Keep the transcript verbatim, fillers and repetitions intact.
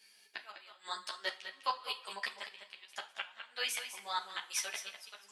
Había un montón de tiempo y como que entendía que yo estaba trabajando y se acomodaban a mis horas y las